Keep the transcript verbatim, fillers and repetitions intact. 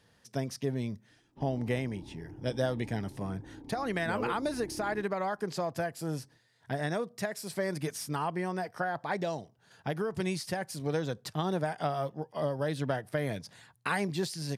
Thanksgiving home game each year. That that would be kind of fun. I'm telling you, man, no, I'm, I'm as excited about Arkansas, Texas. I, I know Texas fans get snobby on that crap. I don't. I grew up in East Texas where there's a ton of uh, uh, Razorback fans. I'm just as